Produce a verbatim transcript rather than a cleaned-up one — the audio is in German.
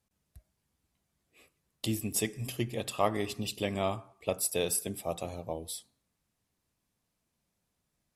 Diesen Zickenkrieg ertrage ich nicht länger, platzte es dem Vater heraus.